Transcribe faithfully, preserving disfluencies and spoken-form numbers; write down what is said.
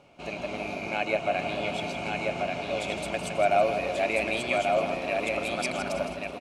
También un área para niños, es un área para niños, doscientos metros cuadrados de área de niños, de área de personas que van a estar teniendo.